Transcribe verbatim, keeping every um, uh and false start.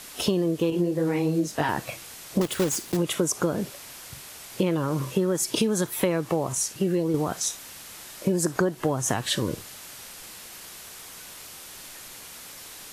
Keenan gave me the reins back, which was which was good. You know, he was he was a fair boss. He really was. He was a good boss, actually.